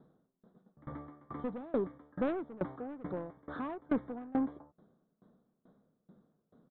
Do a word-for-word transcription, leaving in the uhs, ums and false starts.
Today, there is an affordable, high-performance